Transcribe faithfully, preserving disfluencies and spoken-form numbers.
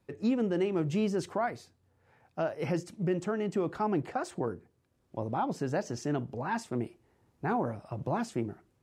even the name of Jesus Christ uh, has been turned into a common cuss word. Well, the Bible says that's a sin of blasphemy. Now we're a, a blasphemer.